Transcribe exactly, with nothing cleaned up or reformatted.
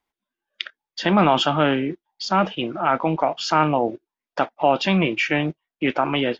請問我想去沙田亞公角山路突破青年村要搭乜嘢